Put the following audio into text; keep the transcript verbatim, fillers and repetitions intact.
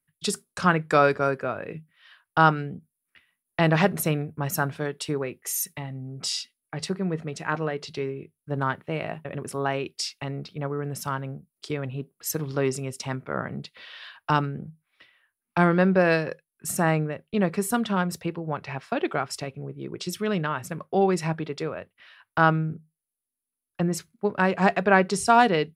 just kind of go, go, go. Um, and I hadn't seen my son for two weeks and I took him with me to Adelaide to do the night there, and it was late and, you know, we were in the signing queue and he was sort of losing his temper. And um, I remember saying that, you know, because sometimes people want to have photographs taken with you, which is really nice. And I'm always happy to do it. Um, and this, I, I, but I decided